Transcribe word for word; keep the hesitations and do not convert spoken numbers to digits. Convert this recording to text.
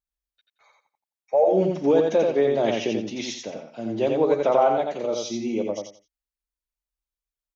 Fou un poeta renaixentista en llengua catalana que residí a Barcelona.